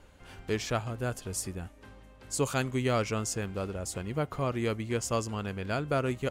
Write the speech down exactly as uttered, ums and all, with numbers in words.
به شهادت رسیدند. سخنگوی آژانس امداد رسانی و کاریابی سازمان ملل برای